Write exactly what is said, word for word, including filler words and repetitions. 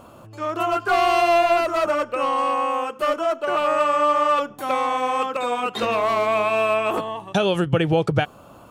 Hello, everybody. Welcome back.